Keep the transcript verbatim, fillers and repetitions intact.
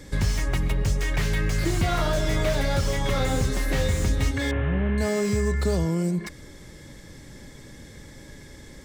I know you were going